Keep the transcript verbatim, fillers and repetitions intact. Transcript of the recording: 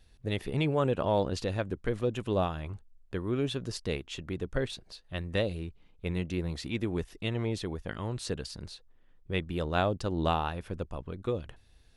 then if anyone at all is to have the privilege of lying, the rulers of the state should be the persons, and they, in their dealings either with enemies or with their own citizens, may be allowed to lie for the public good.